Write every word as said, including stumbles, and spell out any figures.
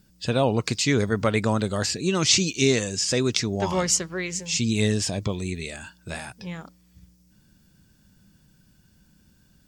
said, oh, look at you, everybody going to Garcetti. You know, she is, say what you want. The voice of reason. She is, I believe, yeah, that. Yeah.